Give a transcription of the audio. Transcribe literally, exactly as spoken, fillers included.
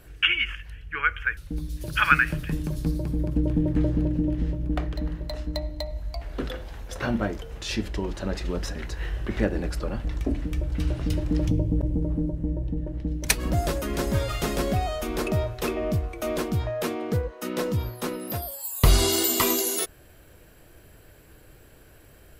Please, your website. Have a nice day. Stand by to shift to alternative website. Prepare the next one. Huh?